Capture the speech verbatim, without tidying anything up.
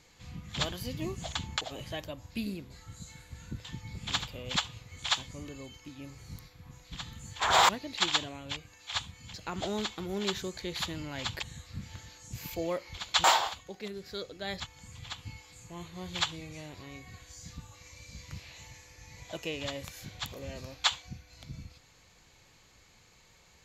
What does it do? Oh, it's like a beam. Okay, like a little beam. I can take it out of my way. So I'm on. I'm only showcasing like four. Okay, so guys. Okay, guys. Whatever.